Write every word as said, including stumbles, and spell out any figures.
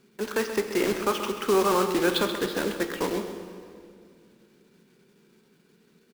Beeinträchtigt die Infrastrukturen und die wirtschaftliche Entwicklung.